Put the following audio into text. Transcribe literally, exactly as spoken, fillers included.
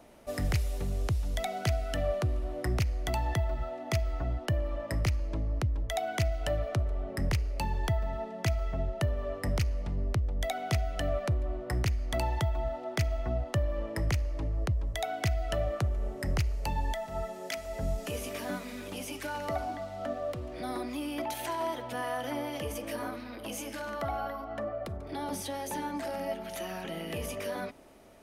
Stress, I'm good without it. Easy come.